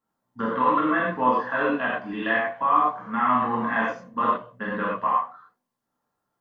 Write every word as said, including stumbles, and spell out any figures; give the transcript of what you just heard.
The tournament was held at Lilac Park, now known as Bud Bender Park.